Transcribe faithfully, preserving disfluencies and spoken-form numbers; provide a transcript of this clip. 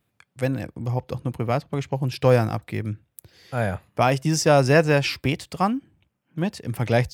wenn überhaupt auch nur privat drüber gesprochen, Steuern abgeben. Ah ja. War ich dieses Jahr sehr, sehr spät dran mit, im Vergleich